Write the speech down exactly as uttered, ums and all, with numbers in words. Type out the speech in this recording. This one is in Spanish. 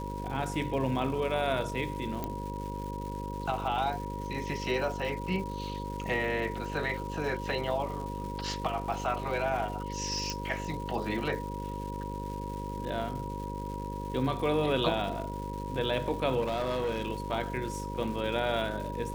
Ah, sí, Polamalu era safety, ¿no? Ajá, sí, sí, sí, era safety. Eh, pues ese, ese señor, pues, para pasarlo era casi imposible. Ya. Yo me acuerdo de la, de la época dorada de los Packers, cuando era